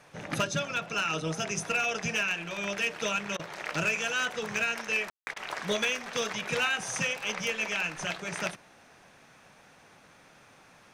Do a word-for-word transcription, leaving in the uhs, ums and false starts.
Facciamo un applauso, sono stati straordinari, lo avevo detto, hanno regalato un grande momento di classe e di eleganza a questa